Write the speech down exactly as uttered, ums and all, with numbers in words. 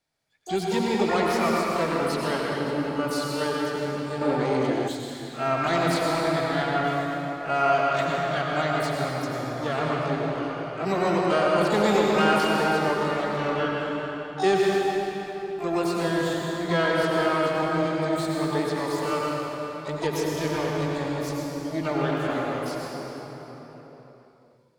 Just give me the White Sox credit spread. It was one of the best spreads in the majors. Uh, minus one and a half. Uh, at minus one ten. Yeah, I'm okay with that. I'm gonna roll with that. Let's give me the last things about the If the listeners, you guys, guys want to do some more baseball stuff and get some general opinions, you know where to find us.